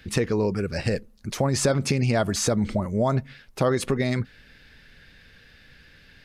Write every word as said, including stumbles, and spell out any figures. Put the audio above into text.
take a little bit of a hit. In twenty seventeen, he averaged seven point one targets per game.